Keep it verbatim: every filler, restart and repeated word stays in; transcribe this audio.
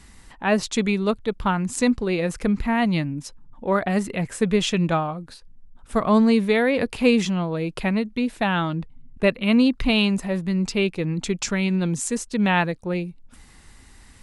as to be looked upon simply as companions or as exhibition dogs, for only very occasionally can it be found that any pains have been taken to train them systematically